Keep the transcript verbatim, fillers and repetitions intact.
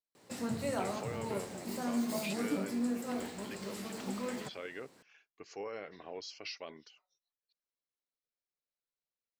Anzeige, bevor er im Haus verschwand.